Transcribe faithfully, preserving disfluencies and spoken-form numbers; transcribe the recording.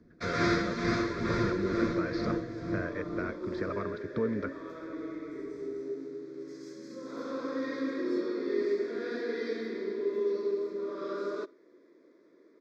muutettaessa, että kyllä siellä varmasti toiminta